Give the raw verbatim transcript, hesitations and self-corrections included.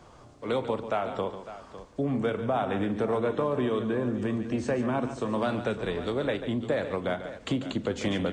Le ho portato un verbale di interrogatorio del ventisei marzo novantatré, dove lei interroga Chicchi Pacini Battisti.